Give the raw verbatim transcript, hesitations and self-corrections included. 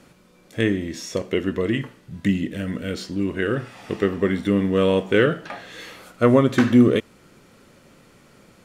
Hey, sup everybody, B M S Lou here. Hope everybody's doing well out there. I wanted to do a